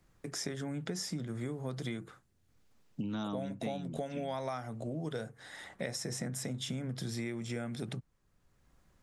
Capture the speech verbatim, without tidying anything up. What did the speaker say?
que seja um empecilho, viu, Rodrigo? Não, Como, como, entendo, como a entendo. largura é sessenta centímetros e o diâmetro do